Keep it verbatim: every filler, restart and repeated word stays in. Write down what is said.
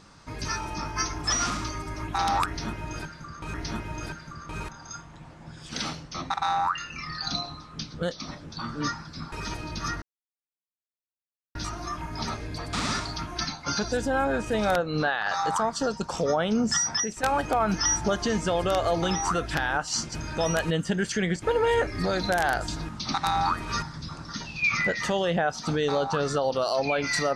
But there's another thing on that. It's also the coins. They sound like on Legend of Zelda: A Link to the Past. On that Nintendo screen, it goes like that. That totally has to be Legend of Zelda: A Link to the